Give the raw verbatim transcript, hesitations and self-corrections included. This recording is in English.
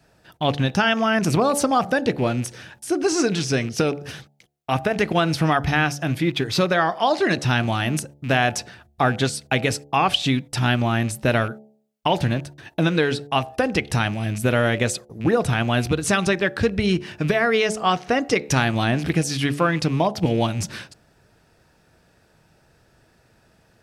alternate timelines, as well as some authentic ones. So this is interesting. So authentic ones from our past and future. So there are alternate timelines that are just, I guess, offshoot timelines that are alternate. And then there's authentic timelines that are, I guess, real timelines. But it sounds like there could be various authentic timelines because he's referring to multiple ones.